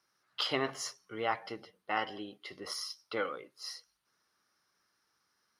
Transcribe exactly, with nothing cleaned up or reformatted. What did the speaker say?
Kenneth reacted badly to the steroids.